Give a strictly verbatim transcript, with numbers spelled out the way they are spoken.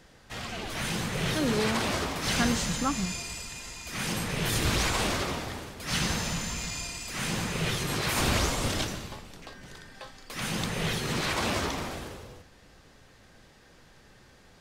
Hallo. Kann ich nicht machen.